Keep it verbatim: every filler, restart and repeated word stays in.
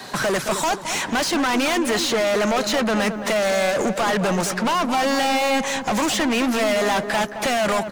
לפחות. מה שמעניין זה שלמרות שבאמת הוא פעל במוסקבה, אבל עברו שנים ולהקת רוק